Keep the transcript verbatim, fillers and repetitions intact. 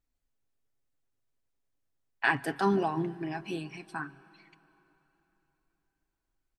อาจจะต้องร้องเนื้อเพลงให้ฟัง